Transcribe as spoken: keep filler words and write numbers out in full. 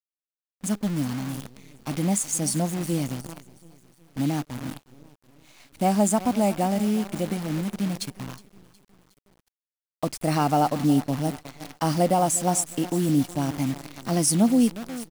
Zapomněla na něj a dnes se znovu vyjevil. Nenápadně. V téhle zapadlé galerii, kde by ho nikdy nečekala. Odtrhávala od něj pohled a hledala slast i u jiných pláten, ale znovu ji